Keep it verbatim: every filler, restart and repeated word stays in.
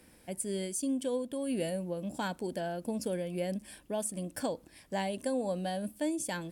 来自新州多元文化部的工作人员 Roslyn Cole 来跟我们分享